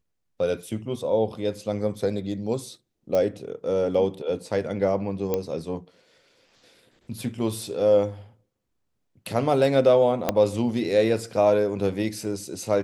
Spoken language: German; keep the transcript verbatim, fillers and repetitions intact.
weil der Zyklus auch jetzt langsam zu Ende gehen muss, laut, äh, laut äh, Zeitangaben und sowas. Also ein Zyklus äh, kann mal länger dauern, aber so wie er jetzt gerade unterwegs ist, ist halt